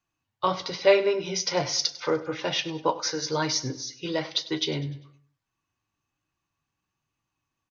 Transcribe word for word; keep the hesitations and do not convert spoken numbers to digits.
After failing his test for a professional boxer's license, he left the gym.